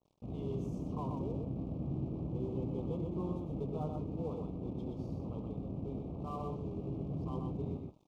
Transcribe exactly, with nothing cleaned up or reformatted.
is half-full. If you're getting close to the dark point, which is like a thousand something